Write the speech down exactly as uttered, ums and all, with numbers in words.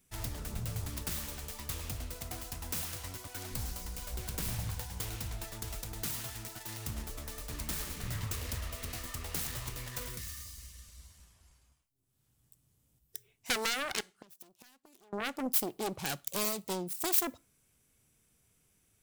Hello, I'm Kristen Cathy, and welcome to Impact Ed, the official